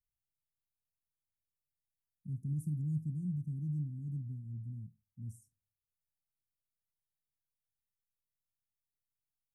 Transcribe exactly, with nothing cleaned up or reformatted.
انت ماسك دلوقتي بند توريد المواد الب- البناء بس.